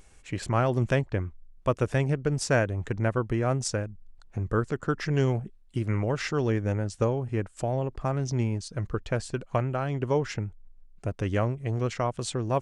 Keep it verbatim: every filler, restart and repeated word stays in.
She smiled and thanked him, but the thing had been said and could never be unsaid, and Bertha Kircher knew, even more surely than as though he had fallen upon his knees and protested undying devotion, that the young English officer loved